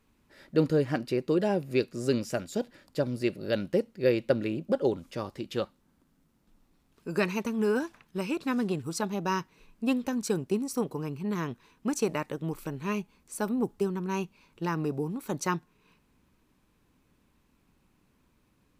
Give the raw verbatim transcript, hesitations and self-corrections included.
đồng thời hạn chế tối đa việc dừng sản xuất trong dịp gần Tết gây tâm lý bất ổn cho thị trường. Gần hai tháng nữa là hết năm hai nghìn không trăm hai mươi ba, nhưng tăng trưởng tín dụng của ngành ngân hàng mới chỉ đạt được một phần hai so với mục tiêu năm nay là mười bốn phần trăm.